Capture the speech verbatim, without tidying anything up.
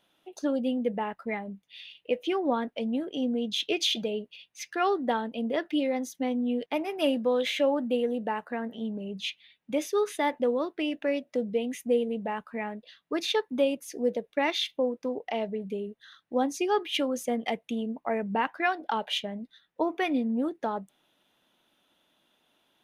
including the background. If you want a new image each day, scroll down in the Appearance menu and enable Show Daily Background Image. This will set the wallpaper to Bing's daily background, which updates with a fresh photo every day. Once you have chosen a theme or a background option, open a new tab